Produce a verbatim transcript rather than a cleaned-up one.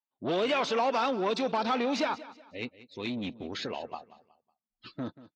我要是老板，我就把他留下。哎，所以你不是老板了。哼。